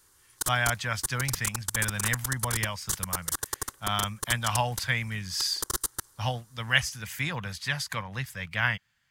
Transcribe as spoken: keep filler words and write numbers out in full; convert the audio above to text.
They are just doing things better than everybody else at the moment. Um, and the whole team is, the whole, the rest of the field has just got to lift their game.